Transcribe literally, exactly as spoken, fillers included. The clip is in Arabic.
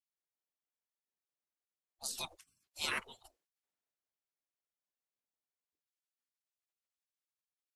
بالضبط. يعني